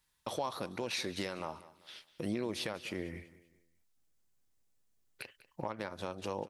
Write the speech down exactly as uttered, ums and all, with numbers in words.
花很多时间了，一路下去，花两三周。